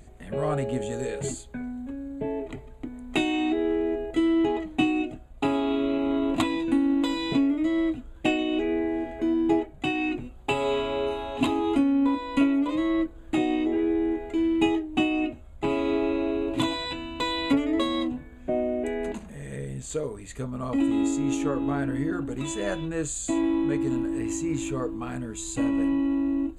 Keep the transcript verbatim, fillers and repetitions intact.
And Ronnie gives you this. So he's coming off the C sharp minor here, but he's adding this, making a C sharp minor seven.